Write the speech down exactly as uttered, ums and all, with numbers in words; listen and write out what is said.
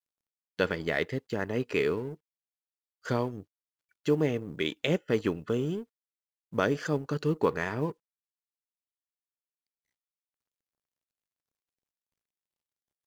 Tôi phải giải thích cho anh ấy kiểu, không, chúng em bị ép phải dùng ví, bởi không có túi quần áo.